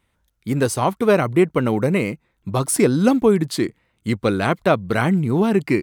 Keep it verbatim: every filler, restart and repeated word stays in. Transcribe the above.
இந்த software update பண்ண உடனே பக்ஸ் எல்லாம் போயிடுச்சு, இப்ப லேப்டாப் பிராண்ட் நியூவா இருக்கு.